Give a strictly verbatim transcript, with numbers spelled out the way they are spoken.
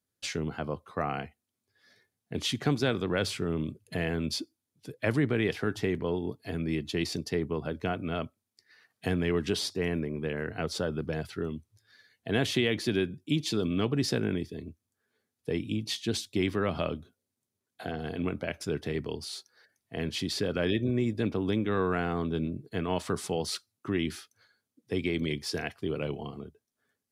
restroom, have a cry. And she comes out of the restroom, and the, everybody at her table and the adjacent table had gotten up, and they were just standing there outside the bathroom. And as she exited, each of them, nobody said anything. They each just gave her a hug uh, and went back to their tables. And she said, I didn't need them to linger around and, and offer false grief. They gave me exactly what I wanted.